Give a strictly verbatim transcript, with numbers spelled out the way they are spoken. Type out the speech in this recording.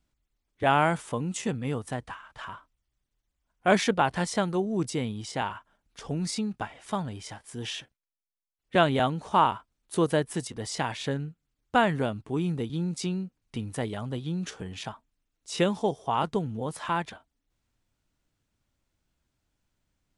然而冯却没有再打他，而是把他像个物件一下重新摆放了一下姿势，让羊胯坐在自己的下身，半软不硬的阴茎顶在羊的阴唇上，前后滑动摩擦着。